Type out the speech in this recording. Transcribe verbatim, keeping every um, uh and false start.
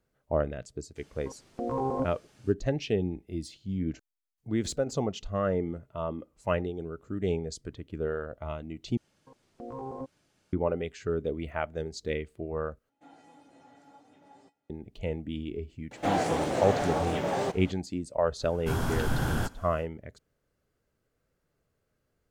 are in that specific place. Uh, retention is huge. We've spent so much time um, finding and recruiting this particular uh, new team. We want to make sure that we have them stay for, and can be a huge piece. And ultimately, agencies are selling their team's time.